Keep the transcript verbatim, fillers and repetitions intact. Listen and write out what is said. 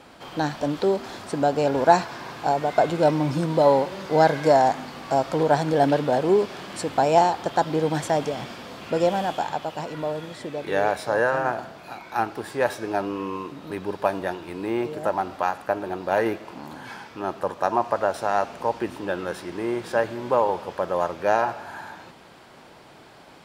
Nah, tentu sebagai lurah, Bapak juga menghimbau warga Kelurahan Jelambar Baru supaya tetap di rumah saja. Bagaimana Pak? Apakah imbauan ini sudah? Ya, saya antusias dengan libur panjang ini ya. Kita manfaatkan dengan baik. Hmm. Nah, terutama pada saat COVID sembilan belas ini, saya himbau kepada warga